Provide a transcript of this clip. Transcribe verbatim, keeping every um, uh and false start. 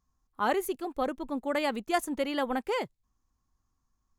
அரிசிக்கும் பருப்புக்கும் கூடயா வித்தியாசம் தெரியல உனக்கு?